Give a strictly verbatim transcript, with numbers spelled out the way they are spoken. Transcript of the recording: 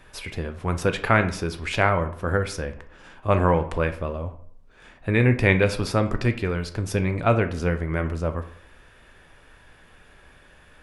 when such kindnesses were showered for her sake on her old playfellow, and entertained us with some particulars concerning other deserving members of her